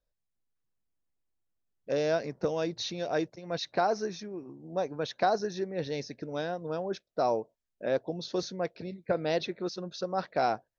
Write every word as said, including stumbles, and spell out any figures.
É, então aí tinha, aí tem umas casas de, uma- umas casas de emergência que não é, não é um hospital. É como se fosse uma clínica médica que você não precisa marcar.